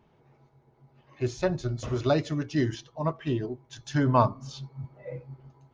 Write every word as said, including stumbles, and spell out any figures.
His sentence was later reduced on appeal to two months.